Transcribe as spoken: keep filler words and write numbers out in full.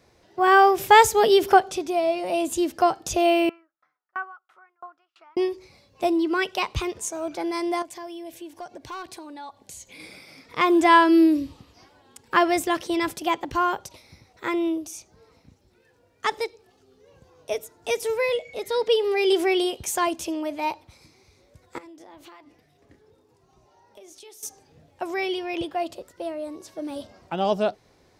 Well, first what you've got to do is you've got to go up for an audition, then you might get penciled, and then they'll tell you if you've got the part or not. And um, I was lucky enough to get the part, and at the it's it's really it's all been really really exciting with it, and I've had it's just a really really great experience for me. And are there